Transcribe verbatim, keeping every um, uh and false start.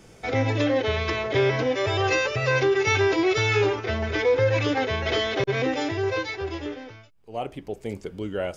A lot of people think that bluegrass